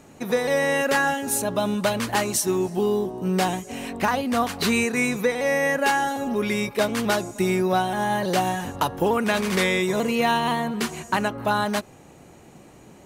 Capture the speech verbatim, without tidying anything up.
Rivera sa Bamban ay subok na. Kay Nok G. Rivera muli kang magtiwala. Apo ng mayor yan, anak pa ng